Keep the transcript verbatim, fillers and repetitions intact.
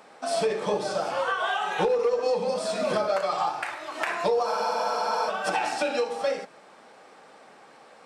Oh, I test in your faith.